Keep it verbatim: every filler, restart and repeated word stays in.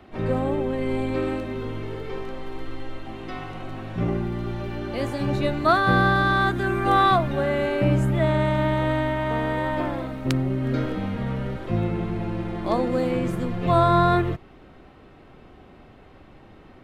going? Isn't your mother always there? Always the one